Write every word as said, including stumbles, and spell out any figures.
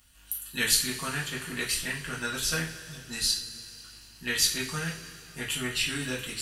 Let's click on it. It will extend to another side. This. Let's click on it. It will show you that